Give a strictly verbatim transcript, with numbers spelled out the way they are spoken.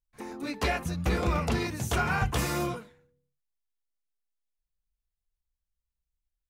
We got to do what we decide to.